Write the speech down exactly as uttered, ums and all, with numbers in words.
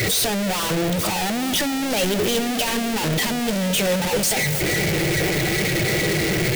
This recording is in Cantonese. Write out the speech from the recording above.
順環港中美邊間雲吞麵最好食